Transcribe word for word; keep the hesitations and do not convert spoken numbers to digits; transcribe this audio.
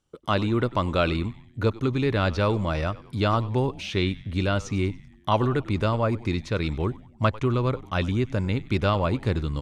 അലിയുടെ പങ്കാളിയും ഖപ്ലുവിലെ രാജാവുമായ യാഗ്ബോ ഷെയ് ഗിലാസിയെ അവളുടെ പിതാവായി തിരിച്ചറിയുമ്പോൾ മറ്റുള്ളവർ അലിയെ തന്നെ പിതാവായി കരുതുന്നു.